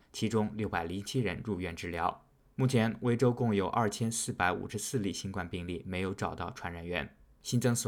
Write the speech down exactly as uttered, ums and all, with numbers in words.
其中六百零七人入院治疗。目前，维州共有二千四百五十四例新冠病例没有找到传染源。新增死